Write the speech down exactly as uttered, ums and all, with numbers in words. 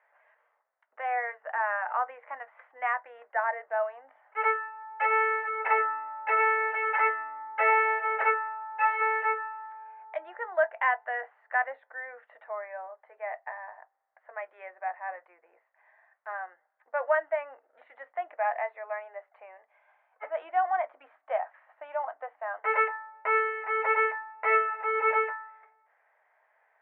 There's uh, all these kind of snappy dotted bowings. And you can look at the Scottish Groove tutorial to get uh, some ideas about how to do these. Um, but one thing you should just think about as you're learning this tune is that you don't want it to be stiff. So you don't want this sound.